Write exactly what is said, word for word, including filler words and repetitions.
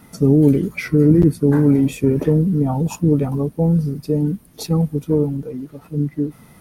子物理是粒子物理学中描述两个光子间相互作用的一个分支。